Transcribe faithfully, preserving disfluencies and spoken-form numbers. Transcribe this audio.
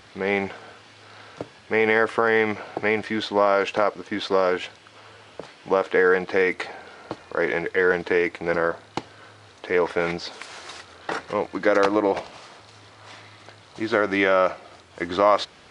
main main airframe, main fuselage, top of the fuselage, left air intake, right in air intake, and then our tail fins. Oh, we got our little, these are the uh, exhaust